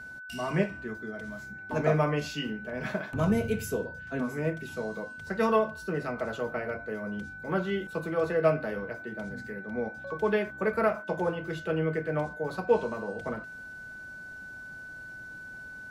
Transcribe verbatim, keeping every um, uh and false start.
豆ってよく言われますね。豆豆しいみたいな豆エピソードあります。豆エピソード、先ほど堤さんから紹介があったように同じ卒業生団体をやっていたんですけれども、そこでこれから渡航に行く人に向けてのこうサポートなどを行って